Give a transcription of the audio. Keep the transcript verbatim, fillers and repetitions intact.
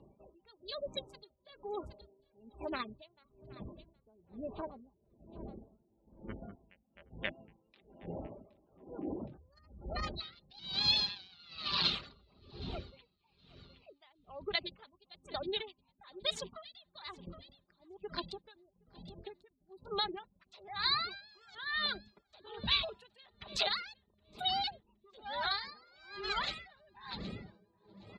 이거 진짜 되고 괜찮아 안 된다 안 된다 이게 사람이야 난 억울하게 감옥에 갇힌 언니를 반드시 구해낼 거야. 감옥에 갇혔다니 그게 무슨 말이야?